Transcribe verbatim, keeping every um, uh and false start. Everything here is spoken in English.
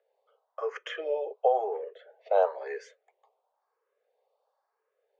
of two old families.